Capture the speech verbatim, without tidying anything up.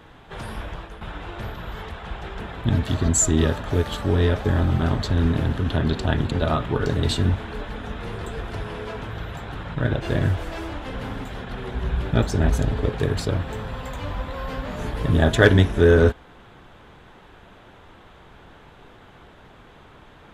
And you can see I've clicked way up there on the mountain, and from time to time you can dot Word Nation. Right up there. Oops, an accidental click there, so. And yeah, I tried to make the